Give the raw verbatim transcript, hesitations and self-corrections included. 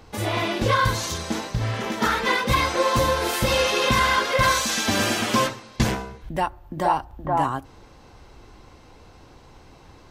Da, da, da.